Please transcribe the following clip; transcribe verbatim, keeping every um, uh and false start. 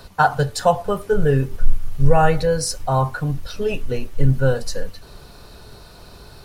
At the top of the loop, riders are completely inverted.